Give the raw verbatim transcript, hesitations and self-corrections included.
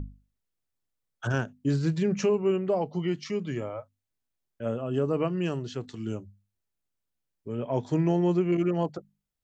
He, izlediğim çoğu bölümde Aku geçiyordu ya. Ya, ya da ben mi yanlış hatırlıyorum? Böyle Aku'nun olmadığı bir bölüm hatır.